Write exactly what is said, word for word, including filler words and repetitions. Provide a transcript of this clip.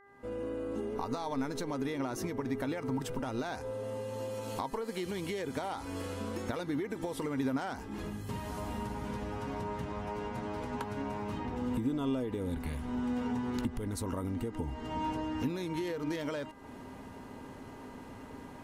அதான் அவன் நினைச்ச மாதிரி எங்களை அசிங்கப்படுத்தி கல்யாணத்தை முடிச்சு போட்டான்ல. அப்புறம் இதுக்கு இன்னும் இங்கேயே இருக்கா? கிளம்பி வீட்டுக்கு போக சொல்ல வேண்டியதானே? இது நல்ல ஐடியாவா இருக்கு. இப்போ என்ன சொல்றாங்கன்னு கேட்போம். இன்னும் இங்கேயே இருந்து எங்களை